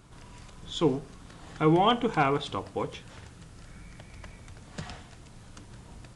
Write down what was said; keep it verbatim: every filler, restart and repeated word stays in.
So I want to have a stopwatch.